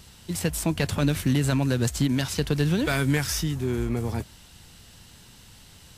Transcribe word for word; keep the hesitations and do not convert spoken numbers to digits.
mille sept cent quatre-vingt-neuf Les Amants de la Bastille. Merci à toi d'être venu. Bah, merci de m'avoir accueilli.